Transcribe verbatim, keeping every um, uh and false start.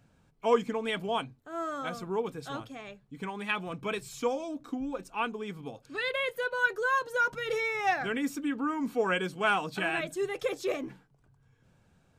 Oh, you can only have one. Oh. That's the rule with this one. Okay. You can only have one, but it's so cool, it's unbelievable. We need some more globes up in here! There needs to be room for it as well, Chad. All right, to the kitchen.